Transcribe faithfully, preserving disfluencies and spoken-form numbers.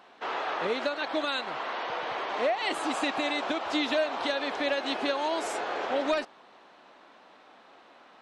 Et il donne à Coman. Et si c'était les deux petits jeunes qui avaient fait la différence, on voit...